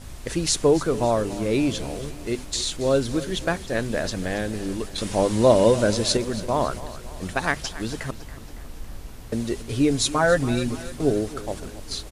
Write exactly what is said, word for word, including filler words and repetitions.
If he spoke of our liaison, it was with respect and as a man who looks upon love as a sacred bond. In fact, he was a and he inspired me with full confidence.